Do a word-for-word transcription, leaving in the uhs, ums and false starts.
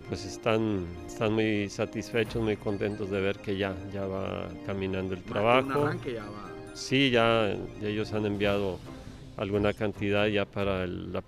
pues están, están muy satisfechos, muy contentos de ver que ya, ya va caminando el trabajo. Un arranque ya va. Sí, ya, ya ellos han enviado alguna cantidad ya para el, la